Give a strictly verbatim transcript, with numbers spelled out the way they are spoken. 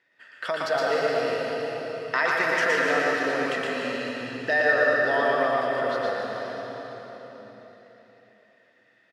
comes out in, I think Trae Young is going to be better long run than Chris Paul.